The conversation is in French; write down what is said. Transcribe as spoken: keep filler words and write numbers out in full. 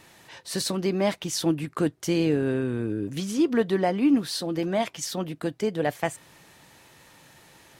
Ce sont des mers qui sont du côté euh, visible de la Lune ou ce sont des mers qui sont du côté de la face?